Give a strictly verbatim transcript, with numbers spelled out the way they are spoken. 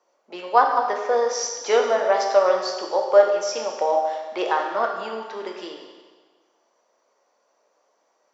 Being one of the first German restaurants to open in Singapore, they are not new to the game.